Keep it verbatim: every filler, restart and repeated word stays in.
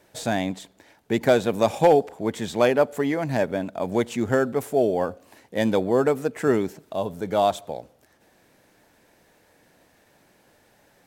saints, because of the hope which is laid up for you in heaven, of which you heard before in the word of the truth of the gospel.